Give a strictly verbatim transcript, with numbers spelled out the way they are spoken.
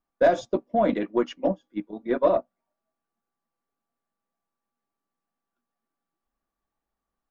That's the point at which most people give up.